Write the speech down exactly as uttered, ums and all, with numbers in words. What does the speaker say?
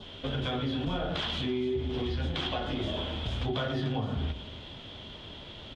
Kami semua di tulisannya bupati, bupati semua.